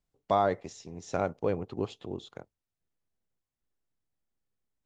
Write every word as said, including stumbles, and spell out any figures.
parque, assim, sabe? Pô, é muito gostoso, cara.